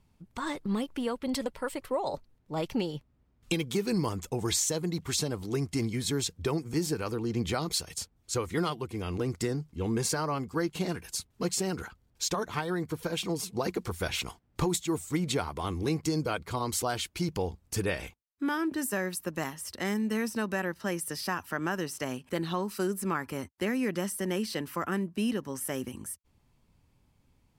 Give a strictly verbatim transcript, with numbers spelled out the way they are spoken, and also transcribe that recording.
but might be open to the perfect role, like me. In a given month, over seventy percent of LinkedIn users don't visit other leading job sites. So if you're not looking on LinkedIn, you'll miss out on great candidates like Sandra. Start hiring professionals like a professional. Post your free job on linkedin dot com slash people today. Mom deserves the best, and there's no better place to shop for Mother's Day than Whole Foods Market. They're your destination for unbeatable savings.